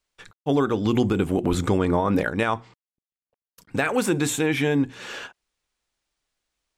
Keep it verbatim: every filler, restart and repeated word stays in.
colored a little bit of what was going on there. Now, that was a decision